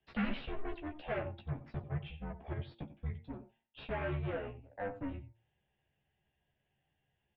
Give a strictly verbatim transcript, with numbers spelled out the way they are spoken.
Station was retained to its original posted feature, Cheyenne of the